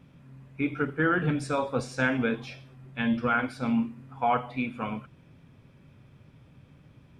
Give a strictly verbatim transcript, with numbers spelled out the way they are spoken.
He prepared himself a sandwich and drank some hot tea from